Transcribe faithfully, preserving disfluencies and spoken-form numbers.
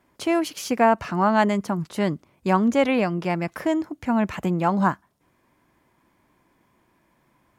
최우식 씨가 방황하는 청춘, 영재를 연기하며 큰 호평을 받은 영화.